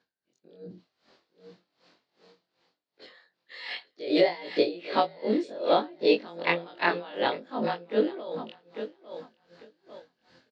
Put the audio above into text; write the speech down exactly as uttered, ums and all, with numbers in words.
Chị là chị không uống sữa, chị không ăn mật ong lẫn không ăn trứng luôn.